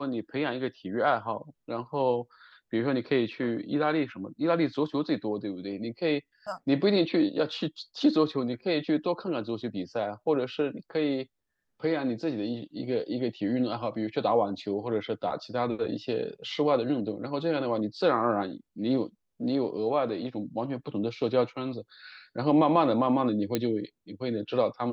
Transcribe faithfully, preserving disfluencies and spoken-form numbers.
你培养一个体育爱好，然后比如说你可以去意大利什么，意大利足球最多，对不对？你可以，你不一定去要去踢足球，你可以去多看看足球比赛，或者是你可以培养你自己的一一个一个体育运动爱好，比如去打网球，或者是打其他的一些室外的运动。然后这样的话，你自然而然你有你有额外的一种完全不同的社交圈子，然后慢慢的慢慢的你会就你会呢知道他们